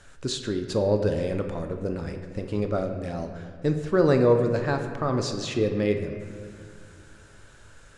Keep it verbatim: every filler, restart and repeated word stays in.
the streets all day and a part of the night, thinking about Nell and thrilling over the half-promises she had made him.